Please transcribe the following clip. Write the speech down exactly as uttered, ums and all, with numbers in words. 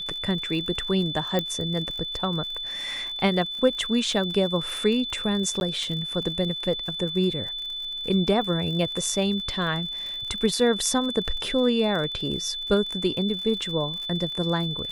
the country between the Hudson and the Potomac, and of which we shall give a free translation for the benefit of the reader, endeavoring at the same time to preserve some of the peculiarities both of the individual and of the language.